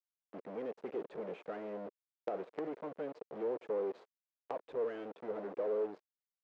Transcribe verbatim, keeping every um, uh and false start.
You can win a ticket to an Australian cybersecurity conference of your choice, up to around two hundred dollars.